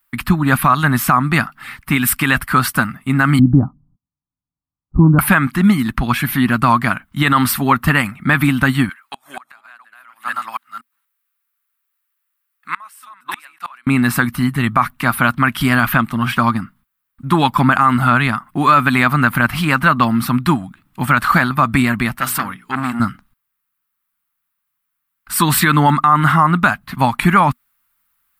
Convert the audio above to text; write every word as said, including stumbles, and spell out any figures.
Victoriafallen i Zambia till Skelettkusten i Namibia. hundrafemtio mil på tjugofyra dagar genom svår terräng med vilda djur och hårda väderförhållanden. Massor deltar i minneshögtider i Backa för att markera femtonårsdagen. Då kommer anhöriga och överlevande för att hedra dem som dog och för att själva bearbeta sorg och minnen. Socionom Ann Hanbert var kurator